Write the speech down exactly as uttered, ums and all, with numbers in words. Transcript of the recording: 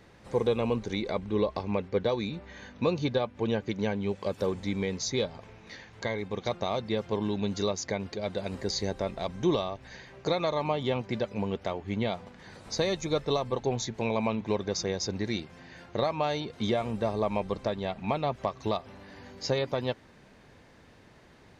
Perdana Menteri Abdullah Ahmad Badawi menghidap penyakit nyanyuk atau demensia. Khairi berkata dia perlu menjelaskan keadaan kesehatan Abdullah kerana ramai yang tidak mengetahuinya. Saya juga telah berkongsi pengalaman keluarga saya sendiri. Ramai yang dah lama bertanya, mana Pak La? Saya tanya